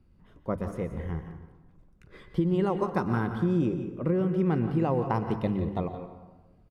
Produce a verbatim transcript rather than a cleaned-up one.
กว่าจะเสร็จนะฮะทีนี้เราก็กลับมาที่เรื่องที่มันที่เราตามติดกันอยู่ตลอด